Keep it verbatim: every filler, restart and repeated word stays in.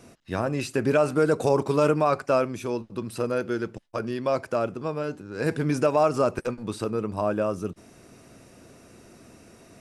Yani işte biraz böyle korkularımı aktarmış oldum sana, böyle paniğimi aktardım ama hepimizde var zaten bu sanırım hali hazırda.